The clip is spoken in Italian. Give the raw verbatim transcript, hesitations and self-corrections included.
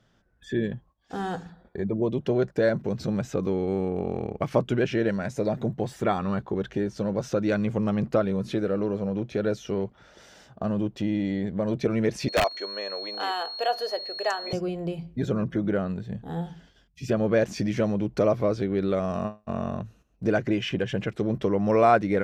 Sì. Eh. E dopo tutto quel tempo, insomma, è stato... ha fatto piacere, ma è stato anche un po' strano, ecco, perché sono passati anni fondamentali, considera, loro sono tutti adesso, hanno tutti, vanno tutti all'università più o meno, quindi Ah, però tu sei il più grande, quindi. io sono il più grande, sì. Eh. Ci siamo persi, diciamo, tutta la fase quella ah, della crescita, cioè a un certo punto l'ho mollati, che